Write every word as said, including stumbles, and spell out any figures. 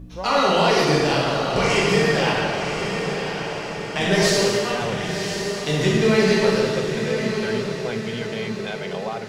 I don't know why you did that, but you did that. And they still and didn't do anything with it. They're playing video games and having a lot of